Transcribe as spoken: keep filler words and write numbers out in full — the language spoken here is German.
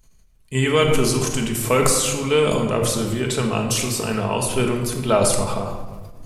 Ewald besuchte die Volksschule und absolvierte im Anschluss eine Ausbildung zum Glasmacher.